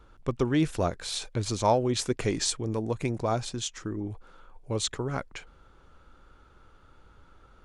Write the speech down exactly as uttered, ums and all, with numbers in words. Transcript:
But the reflex, as is always the case when the looking glass is true, was correct.